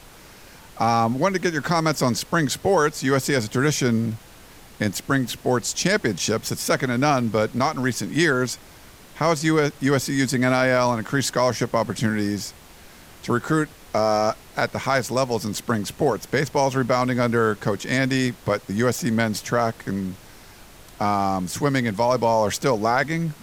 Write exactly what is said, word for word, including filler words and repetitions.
Um, wanted to get your comments on spring sports. U S C has a tradition in spring sports championships. It's second to none, but not in recent years. How is U S C using N I L and increased scholarship opportunities to recruit uh, at the highest levels in spring sports? Baseball's rebounding under Coach Andy, but the U S C men's track and um, swimming and volleyball are still lagging.